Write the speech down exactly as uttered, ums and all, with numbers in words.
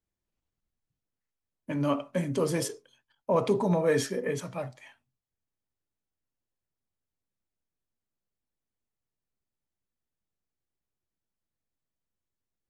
No, entonces, ¿o tú cómo ves esa parte?